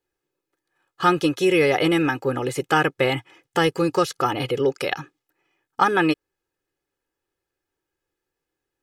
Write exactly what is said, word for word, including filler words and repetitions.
Hankin kirjoja enemmän kuin olisi tarpeen tai kuin koskaan ehdin lukea. Annani